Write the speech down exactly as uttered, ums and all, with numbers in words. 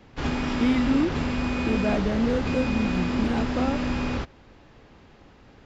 Ìlú Ìbàdàn ni ó tóbi jù ní apá